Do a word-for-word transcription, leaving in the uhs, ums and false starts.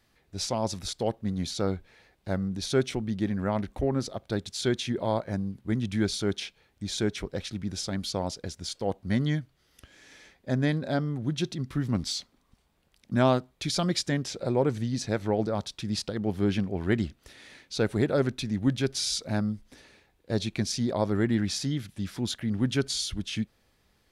the size of the start menu. So um, the search will be getting rounded corners, updated search U R, and when you do a search, the search will actually be the same size as the start menu. And then um, widget improvements. Now, to some extent, a lot of these have rolled out to the stable version already. So if we head over to the widgets, um, as you can see, I've already received the full screen widgets, which you